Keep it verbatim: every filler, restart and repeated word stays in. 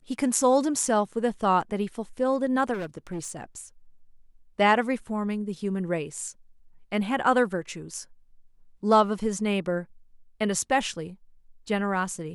He consoled himself with the thought that he fulfilled another of the precepts, that of reforming the human race, and had other virtues, love of his neighbor, and especially generosity.